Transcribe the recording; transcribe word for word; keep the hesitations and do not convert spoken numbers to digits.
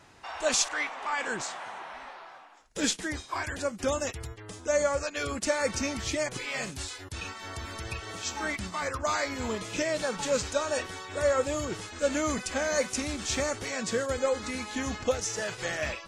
The Street Fighters! The Street Fighters have done it! They are the new tag team champions! Street Fighter Ryu and Ken have just done it! They are new, the new tag team champions here in O D Q Pacific!